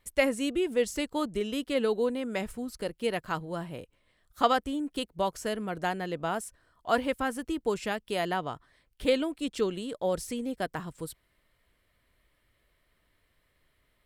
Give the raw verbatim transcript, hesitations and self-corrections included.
اس تہذیبی ورثے کو دلی کے لوگوں نے محفوظ کر کے رکھا ہوا ہے۔ خواتین کک باکسر مردانہ لباس اور حفاظتی پوشاک کے علاوہ کھیلوں کی چولی اور سینے کا تحفظ